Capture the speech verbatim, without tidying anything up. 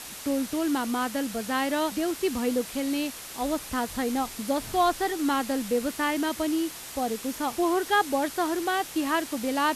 Toll टोलमा मादल बजाएर देउसी भैलो खेल्ने अवस्था छैन, जसको असर मादल व्यवसायमा पनि परेको छ। पोहोरका वर्षहरूमा तिहारको बेला